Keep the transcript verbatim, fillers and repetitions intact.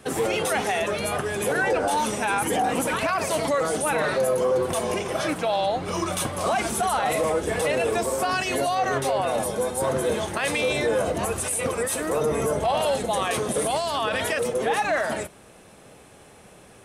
A zebra head wearing a ball cap with a Capsule Corp sweater, a Pikachu doll, life size, and a Dasani water bottle. I mean, oh my god, it gets better!